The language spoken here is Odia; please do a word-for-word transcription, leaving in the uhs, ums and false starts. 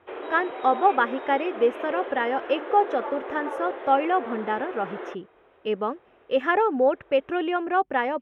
କାନ୍ ଅବବାହିକାରେ ଦେଶର ପ୍ରାୟ ଏକ ଚତୁର୍ଥାଂଶ ତୈଳ ଭଣ୍ଡାର ରହିଛି ଏବଂ ଏହାର ମୋଟ ପେଟ୍ରୋଲିୟମର ପ୍ରାୟ